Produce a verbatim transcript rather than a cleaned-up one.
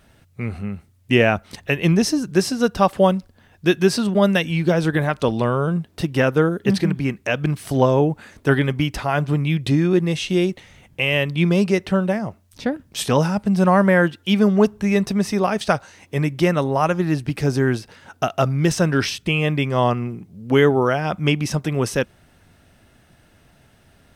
Mm-hmm. Yeah. And and this is this is a tough one. This is one that you guys are going to have to learn together. It's mm-hmm. going to be an ebb and flow. There are going to be times when you do initiate and you may get turned down. Sure. Still happens in our marriage, even with the intimacy lifestyle. And again, a lot of it is because there's a, a misunderstanding on where we're at. Maybe something was said